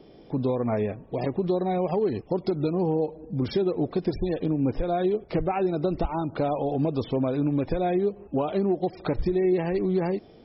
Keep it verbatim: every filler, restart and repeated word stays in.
ku dooranayaan waxay ku dooranayaan waxa weeye horta danuhu bulshada uu ka tirsan yahay inuu matalayo ka bacdina danta caamka oo ummadda Soomaaliyeed inuu matalayo waa inuu qof karti leeyahay u yahay